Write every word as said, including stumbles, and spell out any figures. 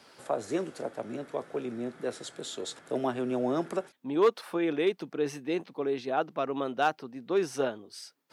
fazendo o tratamento, o acolhimento dessas pessoas. Então, uma reunião ampla. Mioto foi eleito presidente do colegiado para um mandato de dois anos.